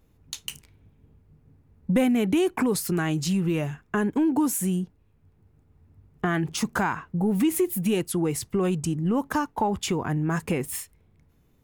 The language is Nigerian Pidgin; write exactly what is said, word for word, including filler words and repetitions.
Benin dey close to Nigeria, and Ngozi and Chuka go visit there to explore the local culture and markets.